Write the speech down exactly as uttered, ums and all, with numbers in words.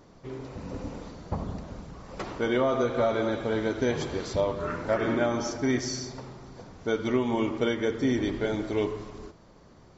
Perioadă care ne pregătește sau care ne-a înscris pe drumul pregătirii pentru